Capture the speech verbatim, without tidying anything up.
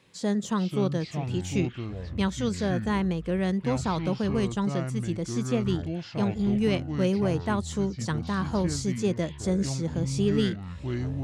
生创作的主题曲，描述着在每个人多少都会伪装着自己的世界里，用音乐娓娓道出长大后世界的真实和犀利。